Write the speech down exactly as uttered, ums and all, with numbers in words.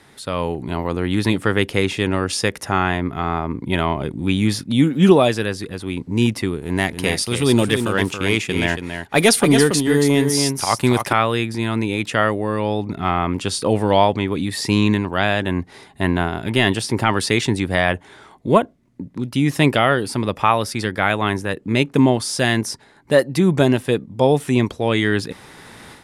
So, you know, whether they're using it for vacation or sick time, um, you know, we use u- utilize it as as we need to in that in case. That so there's really no, there's differentiation, really no differentiation there. there. I guess from, I guess your, from experience, your experience, talking, talking with colleagues, you know, in the H R world, um, just overall, maybe what you've seen and read, and and uh, again, just in conversations you've had, what do you think are some of the policies or guidelines that make the most sense, that do benefit both the employers